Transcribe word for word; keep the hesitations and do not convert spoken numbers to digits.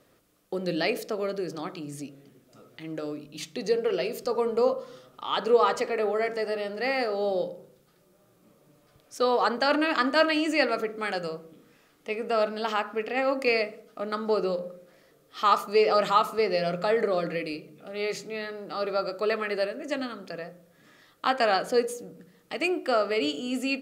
ಒಂದು ಲೈಫ್ ತಗೊಳ್ಳೋದು is not easy. And ಇಷ್ಟು ಜನರು ಲೈಫ್ ತಗೊಂಡು ಆದರೂ ಆಚೆ ಕಡೆ ಓಡಾಡ್ತಾ ಇದ್ದಾರೆ ಅಂದರೆ ಓ ಸೊ ಅಂಥವ್ರನ್ನ ಅಂಥವ್ರನ್ನ ಈಸಿ ಅಲ್ವಾ ಫಿಟ್ ಮಾಡೋದು. ತೆಗೆದವ್ರನ್ನೆಲ್ಲ ಹಾಕಿಬಿಟ್ರೆ ಓಕೆ ಅವ್ರು ನಂಬೋದು. ಹಾಫ್ ವೇ ಅವ್ರು ಹಾಫ್ ವೇ ದೇರ್, ಅವ್ರು ಕಳ್ಳರು ಆಲ್ರೆಡಿ, ಅವ್ರು ಎಷ್ಟು ಅವ್ರು ಇವಾಗ ಕೊಲೆ ಮಾಡಿದ್ದಾರೆ ಅಂದರೆ ಜನ ನಂಬ್ತಾರೆ ಆ ಥರ. So it's I think very easy